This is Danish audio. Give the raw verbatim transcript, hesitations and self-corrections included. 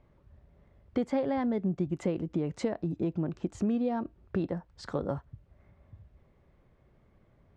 Det taler jeg med den digitale direktør i Egmont Kids Media om, Peter Schrøder.